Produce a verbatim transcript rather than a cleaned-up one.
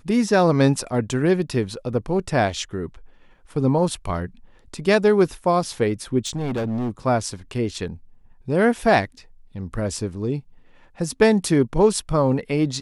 These elements are derivatives of the potash group, for the most part, together with phosphates which need a new classification. Their effect, impressively, has been to postpone age